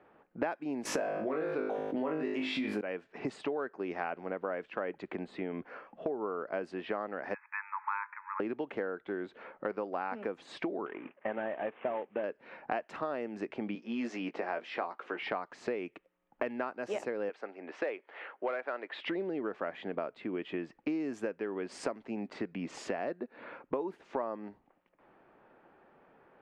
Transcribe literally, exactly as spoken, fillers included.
that being said, one of the one of the issues that I've historically had whenever I've tried to consume horror as a genre has been the lack of relatable characters or the lack mm. of story. And I, I felt that at times it can be easy to have shock for shock's sake and not necessarily yeah. have something to say. What I found extremely refreshing about Two Witches is that there was something to be said, both from